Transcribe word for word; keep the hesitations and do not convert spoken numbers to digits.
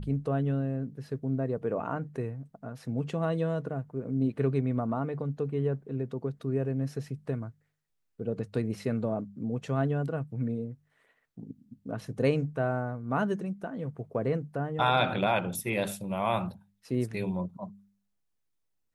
quinto año de, de secundaria, pero antes, hace muchos años atrás, cu- mi- creo que mi mamá me contó que ella le tocó estudiar en ese sistema, pero te estoy diciendo a muchos años atrás, pues mi, hace treinta más de treinta años, pues cuarenta años atrás. Ah, claro, sí, hace una banda. Sí, Sí, un montón.